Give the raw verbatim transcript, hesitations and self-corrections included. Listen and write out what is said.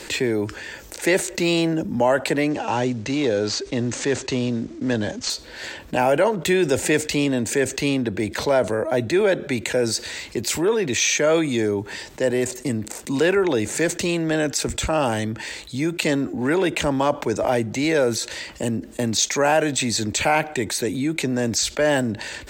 to fifteen marketing ideas in fifteen minutes. Now, I don't do the fifteen and fifteen to be clever. I do it because it's really to show you that if in literally fifteen minutes of time, you can really come up with ideas and, and strategies and tactics that you can then spend